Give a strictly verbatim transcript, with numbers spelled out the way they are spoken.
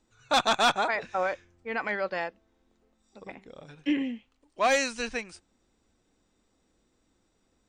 Quiet poet. You're not my real dad. Okay. Oh god. Why is there things?